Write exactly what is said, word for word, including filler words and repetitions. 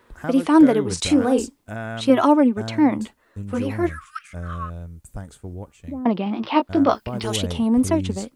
but he found that it was too late. Um, she had already returned, for he heard her voice. Um, thanks for watching. Down again and kept the book uh, until the way, she came in search of it.